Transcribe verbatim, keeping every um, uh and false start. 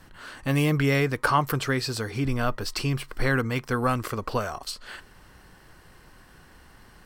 In the N B A, the conference races are heating up as teams prepare to make their run for the playoffs.